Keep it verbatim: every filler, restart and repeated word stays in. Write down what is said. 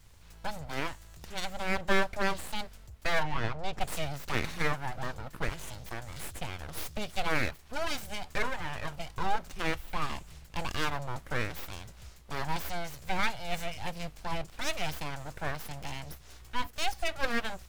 And that, traveling by person, there were nicotines that have another questions on this channel. Speaking of, who is the owner of the Old Cafe in Animal Crossing? Now this is very easy if you played previous Animal Crossing games. But these people live in